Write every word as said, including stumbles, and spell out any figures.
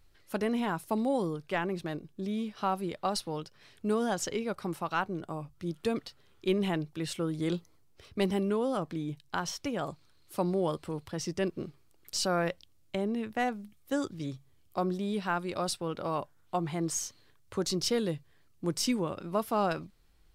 For den her formodede gerningsmand, Lee Harvey Oswald, nåede altså ikke at komme for retten og blive dømt, inden han blev slået ihjel. Men han nåede at blive arresteret for mordet på præsidenten. Så Anne, hvad ved vi om Lee Harvey Oswald og om hans potentielle motiver? Hvorfor,